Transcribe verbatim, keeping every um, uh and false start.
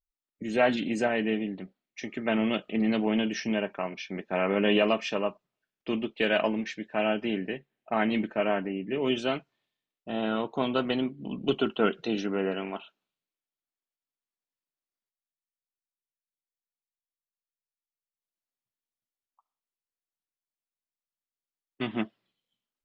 Güzelce izah edebildim. Çünkü ben onu enine boyuna düşünerek almışım bir karar. Böyle yalap şalap durduk yere alınmış bir karar değildi. Ani bir karar değildi. O yüzden e, o konuda benim bu, bu tür te- tecrübelerim var. Hı hı.